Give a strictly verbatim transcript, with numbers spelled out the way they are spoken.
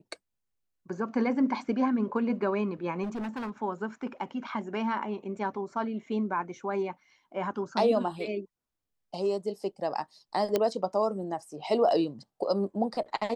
بالظبط، لازم تحسبيها من كل الجوانب. يعني انت مثلا في وظيفتك اكيد حاسباها، أي- انت هتوصلي لفين بعد شويه، آه، هتوصلي ايوه، له ما هي ازاي. هي دي الفكره بقى. انا دلوقتي بطور من نفسي، حلو قوي. ممكن